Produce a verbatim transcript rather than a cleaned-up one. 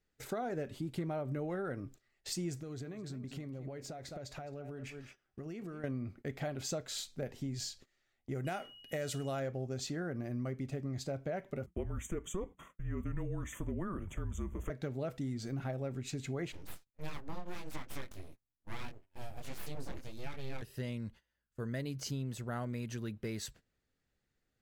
Fry that he came out of nowhere and seized those innings and became the White Sox best high leverage reliever. And it kind of sucks that he's, you know, not as reliable this year and, and might be taking a step back. But if Bummer steps up, you know, they're no worse for the wear in terms of effective lefties in high leverage situations. Now, ball runs are tricky, right? Uh, it just seems like the yada yada thing for many teams around Major League Baseball.